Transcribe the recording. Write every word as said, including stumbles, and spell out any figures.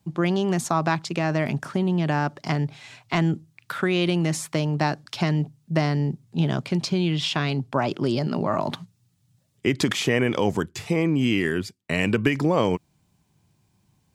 bringing this all back together and cleaning it up and and creating this thing that can then, you know, continue to shine brightly in the world. It took Shannon over ten years and a big loan